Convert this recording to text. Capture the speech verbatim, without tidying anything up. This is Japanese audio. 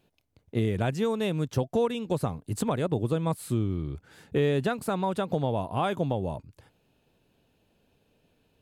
えー、ラジオネームチョコリンコさん、いつもありがとうございます。えー、ジャンクさん、まおちゃんこんばんは。はい、こんばんは。